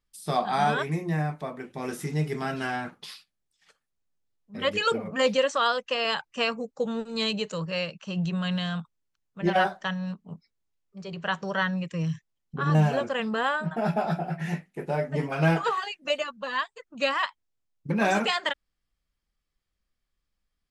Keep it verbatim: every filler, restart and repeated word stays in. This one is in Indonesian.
soal Heeh. ininya, public policy-nya gimana, kayak Berarti lu gitu. belajar soal kayak kayak hukumnya gitu, kayak kayak gimana Ya, menerapkan menjadi peraturan gitu ya. Ah, gila benar. keren banget. Kita gimana, Itu hal yang beda banget, gak? benar. Maksudnya antara